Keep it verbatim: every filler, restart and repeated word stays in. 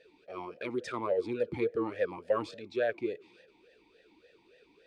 Uh, every time I was in the paper, I had my varsity jacket.